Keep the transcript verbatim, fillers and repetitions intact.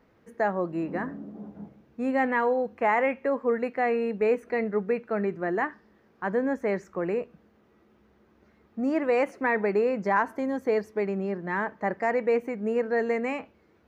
ಹೋಗಿ ಈಗ ಈಗ ನಾವು ಕ್ಯಾರೆಟು ಹುರುಳಿಕಾಯಿ ಬೇಯಿಸ್ಕೊಂಡು ರುಬ್ಬಿಟ್ಕೊಂಡಿದ್ವಲ್ಲ ಅದನ್ನು ಸೇರಿಸ್ಕೊಳ್ಳಿ. ನೀರು ವೇಸ್ಟ್ ಮಾಡಬೇಡಿ, ಜಾಸ್ತಿನೂ ಸೇರಿಸ್ಬೇಡಿ ನೀರನ್ನ. ತರಕಾರಿ ಬೇಯಿಸಿದ ನೀರಲ್ಲೇ